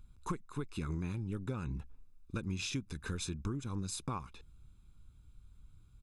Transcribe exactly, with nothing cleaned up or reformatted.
Quick, quick, young man, your gun. Let me shoot the cursed brute on the spot.